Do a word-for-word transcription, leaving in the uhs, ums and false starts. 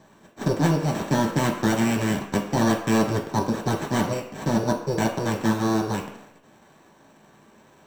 So then we get contact better and I feel like we're able to publish stuff that way. So it looks like like